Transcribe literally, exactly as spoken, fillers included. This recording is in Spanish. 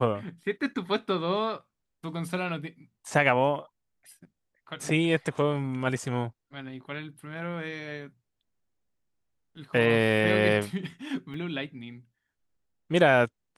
Juego. Si este es tu puesto dos, tu consola no tiene. Se acabó. Sí, este juego es malísimo. Bueno, ¿y cuál es el primero? Eh, el juego eh... Blue Lightning. Mira,